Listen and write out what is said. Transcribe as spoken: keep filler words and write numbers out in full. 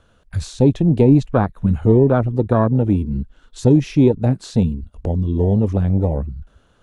As Satan gazed back when hurled out of the Garden of Eden, so she at that scene upon the lawn of Llangorren.